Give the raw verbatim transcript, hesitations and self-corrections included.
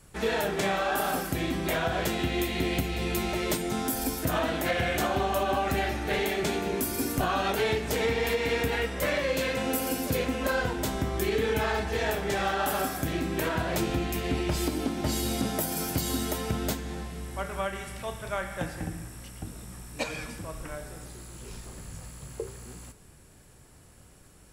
പാട്ടുപാടി സ്തോത്രകാഴ്ച സ്തോത്രകാഴ്ച